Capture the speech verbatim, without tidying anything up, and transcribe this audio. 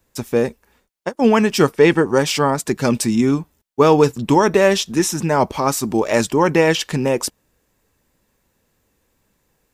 effect. Ever wanted your favorite restaurants to come to you? Well, with DoorDash, this is now possible as DoorDash connects